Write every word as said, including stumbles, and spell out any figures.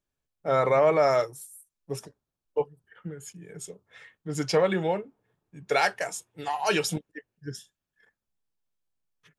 Agarraba las, las confecciones y eso. Les echaba limón y tracas. No, yo soy.